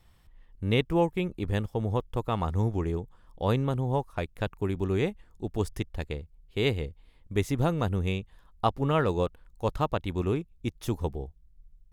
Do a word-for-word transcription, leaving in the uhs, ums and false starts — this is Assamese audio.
নেটৱৰ্কিং ইভেণ্টসমূহত থকা মানুহবোৰেও অইন মানুহক সাক্ষাৎ কৰিবলৈয়ে উপস্থিত থাকে, সেয়েহে বেছিভাগ মানুহেই আপোনাৰ লগত কথা পাতিবলৈ ইচ্ছুক হ'ব।